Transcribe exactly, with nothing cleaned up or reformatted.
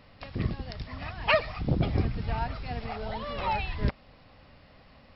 You have to know that tonight, but the dog's got to be willing to work.